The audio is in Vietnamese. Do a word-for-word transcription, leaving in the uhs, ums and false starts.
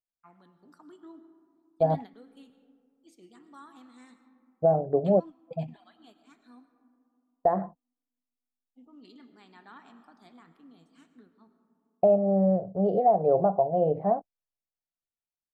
Đầu mình cũng không biết luôn. Cho dạ. nên là đôi khi cái sự gắn bó em ha. Vâng, đúng em rồi. Em có em đổi nghề khác không? Dạ. Em có nghĩ là một ngày nào đó em có thể làm cái nghề khác được không? Em nghĩ là nếu mà có nghề khác